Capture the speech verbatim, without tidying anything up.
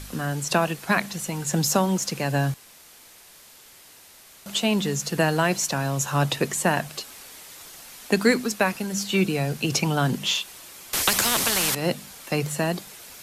and started practicing some songs together. Changes to their lifestyles hard to accept. The group was back in the studio eating lunch. "I can't believe it," Faith said.